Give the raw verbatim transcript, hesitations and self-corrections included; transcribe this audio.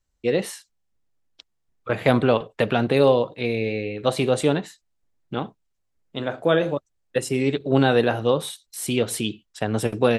¿Quieres? Por ejemplo, te planteo eh, dos situaciones, ¿no? En las cuales vas a decidir una de las dos sí o sí. O sea, no se puede